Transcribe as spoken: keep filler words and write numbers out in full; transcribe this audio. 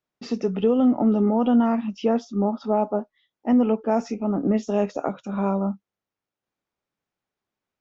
Is het de bedoeling om de moordenaar, het juiste moordwapen en de locatie van het misdrijf te achterhalen?